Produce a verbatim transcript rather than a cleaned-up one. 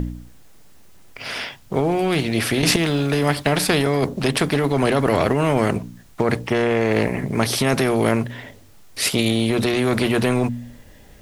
Uy, difícil de imaginarse. Yo, de hecho, quiero como ir a probar uno, weón. Porque, imagínate, weón, si yo te digo que yo tengo un